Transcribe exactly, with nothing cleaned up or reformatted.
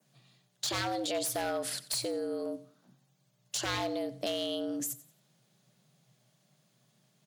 challenge yourself to try new things,